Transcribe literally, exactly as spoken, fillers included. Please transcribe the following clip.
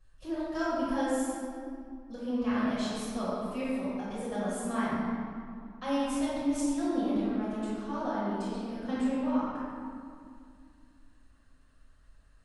cannot go because, looking down as she spoke, fearful of Isabella's smile, I expect Miss Tilney and her brother to call on me to take a country walk.